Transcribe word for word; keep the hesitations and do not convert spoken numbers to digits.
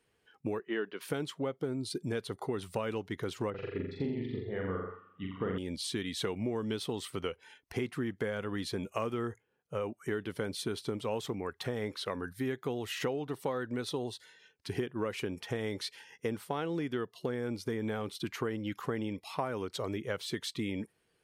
More air defense weapons, and that's, of course, vital because Russia continues to hammer Ukrainian cities. So more missiles for the Patriot batteries and other uh, air defense systems, also more tanks, armored vehicles, shoulder-fired missiles to hit Russian tanks. And finally, there are plans they announced to train Ukrainian pilots on the F sixteen.